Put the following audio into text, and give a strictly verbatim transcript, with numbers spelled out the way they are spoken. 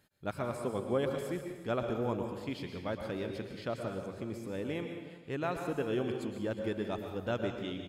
לאחר עשור רגוע יחסית, גל הטרור הנוכחי שגבה את חייהם של תשעה עשר אזרחים ישראלים, העלה על סדר היום את סוגיית גדר ההפרדה ואת